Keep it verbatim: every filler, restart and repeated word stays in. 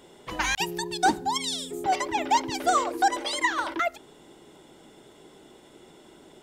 ¡Estúpidos bullies! ¡Puedo perder peso! ¡Solo mira!